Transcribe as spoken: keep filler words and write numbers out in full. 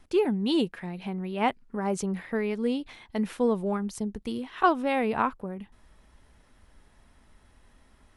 "Dear me," cried Henriette, rising hurriedly and full of warm sympathy. "How very awkward!"